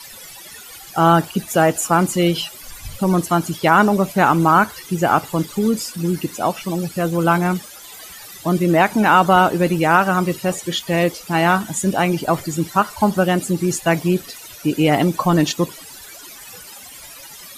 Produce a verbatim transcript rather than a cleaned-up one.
Äh, gibt seit zwanzig, fünfundzwanzig Jahren ungefähr am Markt, diese Art von Tools. Louis gibt's auch schon ungefähr so lange. Und wir merken aber, über die Jahre haben wir festgestellt, naja, es sind eigentlich auf diesen Fachkonferenzen, die es da gibt, die E R M-Con in Stuttgart,